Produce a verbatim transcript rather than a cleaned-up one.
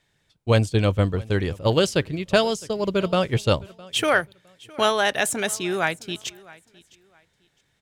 Wednesday, November thirtieth. Alyssa, can you tell us a little bit about yourself? Sure. Well, at S M S U, I teach